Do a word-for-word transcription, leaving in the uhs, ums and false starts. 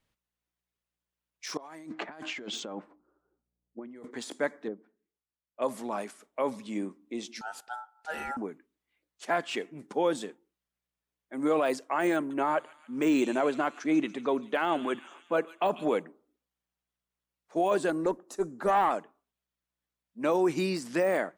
Try and catch yourself when your perspective of life, of you, is drifting forward. Catch it and pause it and realize I am not made and I was not created to go downward, but upward. Pause and look to God. Know He's there.